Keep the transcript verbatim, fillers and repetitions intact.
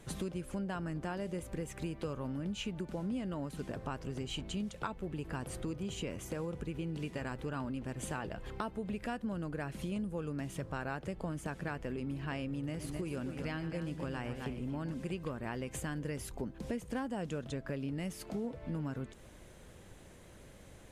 studii fundamentale despre scriitori români și după o mie nouă sute patruzeci și cinci a publicat studii și eseuri privind literatura universală. A publicat monografii în volume separate consacrate lui Mihai Eminescu, Ion Creangă, Nicolae Filimon, Grigore Alexandrescu. Pe strada George Călinescu, numărul